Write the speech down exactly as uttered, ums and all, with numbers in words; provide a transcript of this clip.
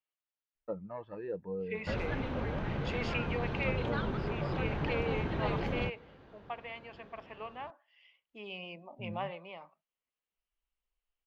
No lo sabía, pues. Sí, sí, sí, sí, yo es que, sí, sí, es que trabajé un par de años en Barcelona y, y madre mía.